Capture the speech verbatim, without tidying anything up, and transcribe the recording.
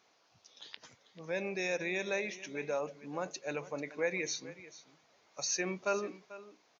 When they are realized without much allophonic variation, a simple